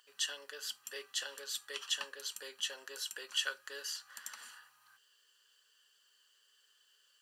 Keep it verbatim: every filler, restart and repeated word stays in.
Big Chungus, Big Chungus, Big Chungus, Big Chungus, Big Chungus.